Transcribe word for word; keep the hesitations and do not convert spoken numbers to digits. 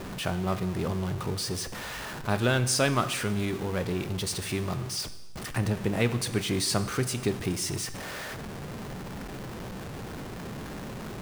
which I'm loving the online courses. I've learned so much from you already in just a few months and have been able to produce some pretty good pieces.